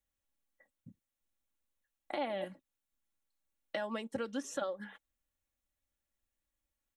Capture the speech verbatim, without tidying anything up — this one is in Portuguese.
É, é uma introdução.